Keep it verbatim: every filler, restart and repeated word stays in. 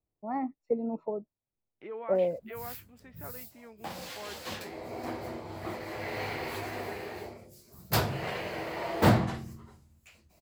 não é? Se ele não for... Eu acho, é... eu acho, não sei se a lei tem algum suporte pra isso.